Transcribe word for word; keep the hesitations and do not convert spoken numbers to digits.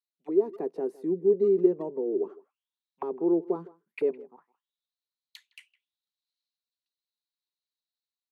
bụ ya kachasị ugwu niile nọ n'ụwa ma bụrụkwa nke mbụ.